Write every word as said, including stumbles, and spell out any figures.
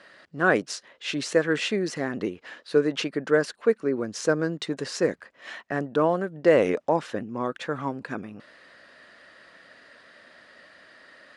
Nights she set her shoes handy so that she could dress quickly when summoned to the sick, and dawn of day often marked her homecoming.